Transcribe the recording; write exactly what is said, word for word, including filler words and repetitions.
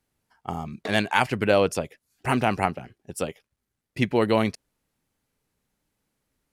Um, and then after Bedell, it's like prime time, prime time. It's like people are going to